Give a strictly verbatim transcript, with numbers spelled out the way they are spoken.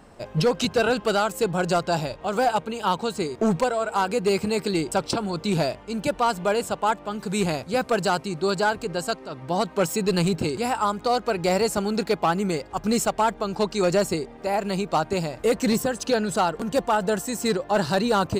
जो कि तरल पदार्थ से भर जाता है और वह अपनी आंखों से ऊपर और आगे देखने के लिए सक्षम होती है। इनके पास बड़े सपाट पंख भी हैं। यह प्रजाति दो हज़ार के दशक तक बहुत प्रसिद्ध नहीं थे। यह आमतौर पर गहरे समुद्र के पानी में अपनी सपाट पंखों की वजह से तैर नहीं पाते हैं। एक रिसर्च के अनुसार उनके पारदर्शी सिर और हरी आंखें